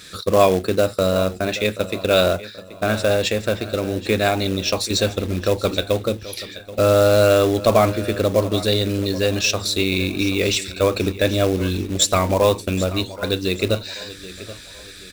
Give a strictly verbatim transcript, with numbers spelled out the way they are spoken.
اختراع وكده ف... فأنا شايفها فكرة فأنا شايفها فكرة ممكنة، يعني إن الشخص يسافر من كوكب لكوكب. آه وطبعا في فكرة برضو زي إن زي إن الشخص ي- يعيش في الكواكب التانية والمستعمرات في المريخ وحاجات زي كده.